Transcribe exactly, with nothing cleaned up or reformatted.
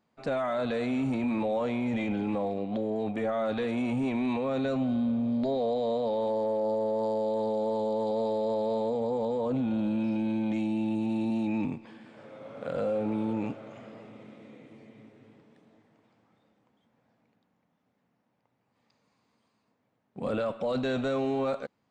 عليهم غير المغضوب عليهم ولا الضالين آمين. ولقد بوأنا